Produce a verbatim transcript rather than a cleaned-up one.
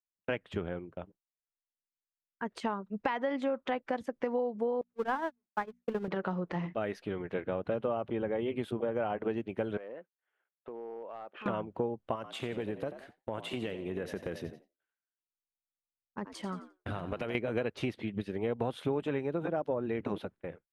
Track जो है उनका। अच्छा, पैदल जो ट्रैक कर सकते हैं वो वो पूरा बाईस किलोमीटर का होता है। बाईस किलोमीटर का होता है, तो आप ये लगाइए कि सुबह अगर आठ बजे निकल रहे हैं तो आप हाँ शाम को पाँच छः बजे तक पहुंच ही जाएंगे जैसे तैसे। अच्छा हाँ मतलब एक अगर अच्छी स्पीड पे चलेंगे, बहुत स्लो चलेंगे तो फिर आप और लेट हो सकते हैं।